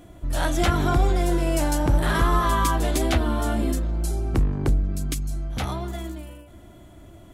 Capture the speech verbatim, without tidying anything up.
'Cause you're holding me up. I really want you.